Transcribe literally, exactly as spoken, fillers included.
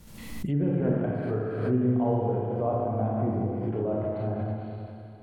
Even if you're an expert, reading all of it is often not feasible due to lack of time.